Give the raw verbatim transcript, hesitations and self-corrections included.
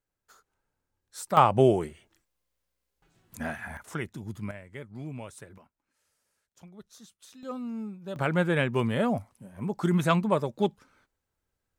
스타보이. 네, 플레이트 우드맥의 루머스 앨범. 천구백칠십칠 년에 발매된 앨범이에요. 네, 뭐 그래미상도 받았고